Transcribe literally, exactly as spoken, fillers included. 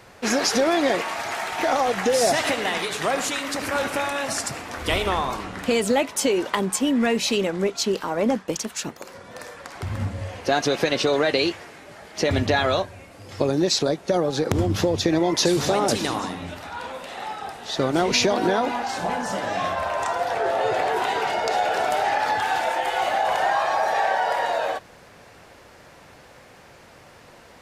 It's doing it. God dear. Second leg, it's Roisin to throw first. Game on. Here's leg two, and Team Roisin and Richie are in a bit of trouble. Down to a finish already. Tim and Daryl. Well, in this leg, Daryl's at one fourteen and one twenty-five. twenty-nine. So an outshot now.